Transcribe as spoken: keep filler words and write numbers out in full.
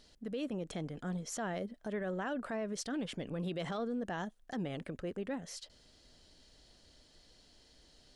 The bathing attendant on his side uttered a loud cry of astonishment when he beheld in the bath a man completely dressed.